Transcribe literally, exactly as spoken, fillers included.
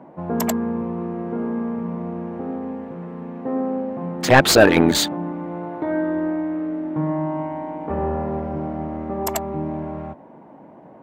Tap Settings.